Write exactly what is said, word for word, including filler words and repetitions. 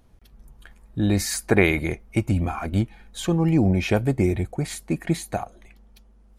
Le streghe ed i maghi sono gli unici a vedere questi cristalli.